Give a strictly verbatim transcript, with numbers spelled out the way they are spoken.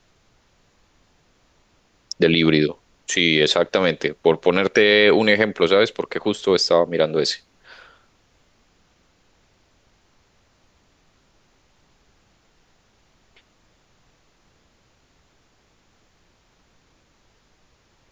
Del híbrido. Sí, exactamente. Por ponerte un ejemplo, ¿sabes? Porque justo estaba mirando ese.